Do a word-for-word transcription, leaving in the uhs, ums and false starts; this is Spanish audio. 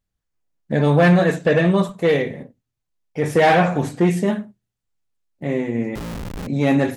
Pero bueno, esperemos que, que se haga justicia, eh, y en el